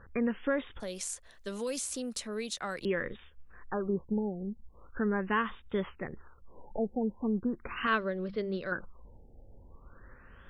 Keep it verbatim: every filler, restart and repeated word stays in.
In the first place, the voice seemed to reach our ears, at least mine, from a vast distance, or from some deep cavern within the earth.